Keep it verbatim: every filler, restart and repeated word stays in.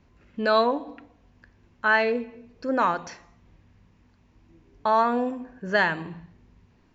No, I do not own them.